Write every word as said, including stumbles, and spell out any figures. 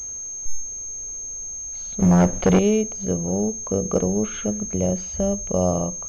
смотреть звук игрушек для собак